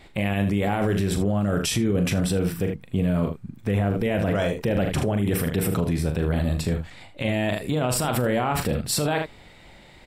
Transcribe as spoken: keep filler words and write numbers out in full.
and the average is one or two in terms of the, you know, they have, they had like, right. they had like twenty different difficulties that they ran into. And, you know, it's not very often. So that,